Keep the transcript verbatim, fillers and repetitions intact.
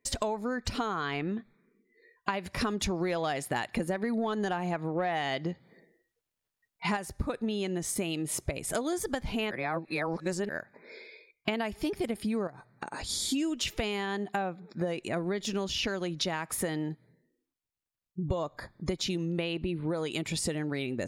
over time, I've come to realize that, because everyone that I have read has put me in the same space. Elizabeth Henry, our, our visitor. And I think that if you were a, a huge fan of the original Shirley Jackson book, that you may be really interested in reading this.